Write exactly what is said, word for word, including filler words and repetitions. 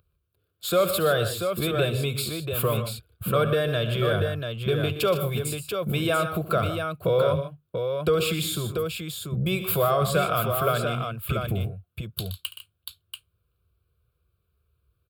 Soft rice wey dem mix from northern Nigeria, dem dey chop with miyan kuka or toshi soup, big for Hausa and Fulani people.